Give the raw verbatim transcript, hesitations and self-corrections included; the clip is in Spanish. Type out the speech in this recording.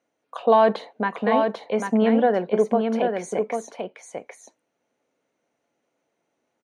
Claude McKnight es miembro del grupo Take Six.